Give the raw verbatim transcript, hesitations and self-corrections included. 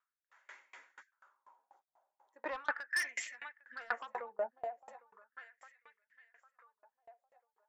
Ты прямо как Алиса, как моя подруга.